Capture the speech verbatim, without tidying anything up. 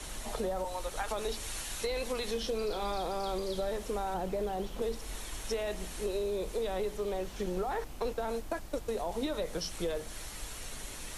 Erklärung und das einfach nicht den politischen, äh, äh, sag ich jetzt mal, Agenda entspricht, der äh, ja jetzt so Mainstream läuft und dann zack, ist sie auch hier weggespielt.